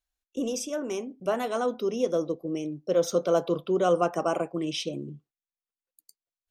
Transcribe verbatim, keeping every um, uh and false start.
Inicialment va negar l'autoria del document, però sota la tortura el va acabar reconeixent.